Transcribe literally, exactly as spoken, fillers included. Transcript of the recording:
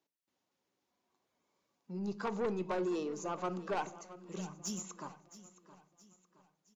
Никого не болею за авангард, редиска.